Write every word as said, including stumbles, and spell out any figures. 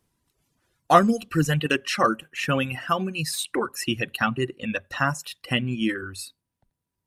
Arnold presented a chart showing how many storks he had counted in the past ten years.